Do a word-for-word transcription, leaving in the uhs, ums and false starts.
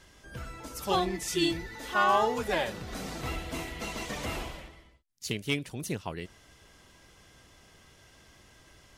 重庆好人，请听重庆好人。